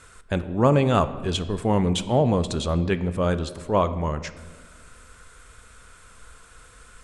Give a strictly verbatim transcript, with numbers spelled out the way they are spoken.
And Running Up is a performance almost as undignified as the Frog March.